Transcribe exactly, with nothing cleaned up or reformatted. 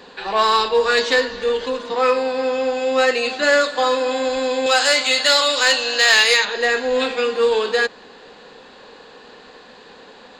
الأعراب أشد كفرا ونفاقا وأجدر أن لا يعلموا حدودا